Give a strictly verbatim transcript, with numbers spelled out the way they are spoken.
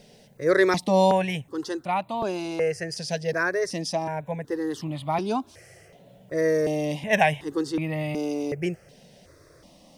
E io rimasto lì, concentrato e senza esagerare, senza commettere nessun sbaglio e, e dai, e conseguire vincere.